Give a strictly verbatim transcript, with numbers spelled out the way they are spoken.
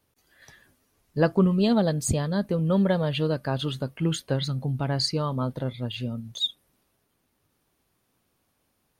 L'economia valenciana té un nombre major de casos de clústers en comparació amb altres regions.